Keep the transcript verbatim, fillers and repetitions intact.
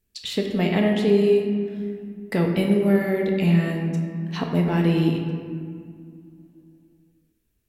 shift my energy, go inward, and help my body